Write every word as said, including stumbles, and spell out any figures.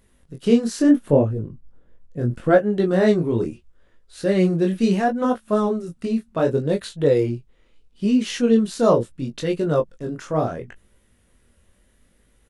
The king sent for him, and threatened him angrily, saying that if he had not found the thief by the next day, he should himself be taken up and tried.